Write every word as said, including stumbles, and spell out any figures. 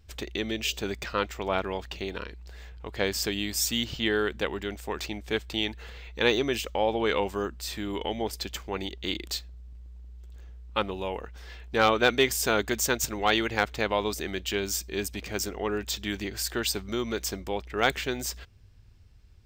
to image to the contralateral canine. Okay, so you see here that we're doing fourteen, fifteen, and I imaged all the way over to almost to twenty-eight on the lower. Now that makes uh, good sense, and why you would have to have all those images is because in order to do the excursive movements in both directions,